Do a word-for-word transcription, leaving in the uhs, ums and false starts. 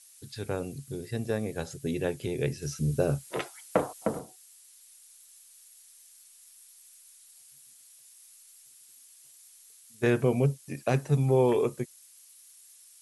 저랑 그 현장에 가서도 일할 기회가 있었습니다. 네, 뭐, 뭐, 하여튼 뭐 어떻게